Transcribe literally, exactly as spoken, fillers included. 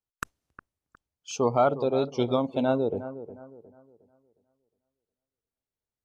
شوهر داره، جدام که نداره.